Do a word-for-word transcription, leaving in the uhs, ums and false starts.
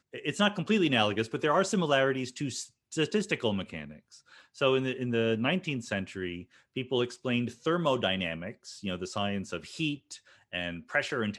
it's not completely analogous, but there are similarities to statistical mechanics. So in the in the nineteenth century, people explained thermodynamics, you know, the science of heat and pressure and